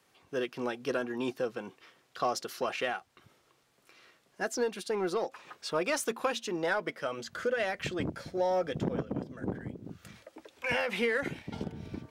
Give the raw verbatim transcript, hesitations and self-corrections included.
that it can like get underneath of and cause to flush out. That's an interesting result. So I guess the question now becomes, could I actually clog a toilet with mercury? I have here